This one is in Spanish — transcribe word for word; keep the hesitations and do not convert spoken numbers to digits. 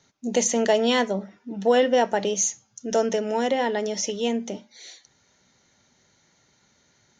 Desengañado, vuelve a París, donde muere al año siguiente.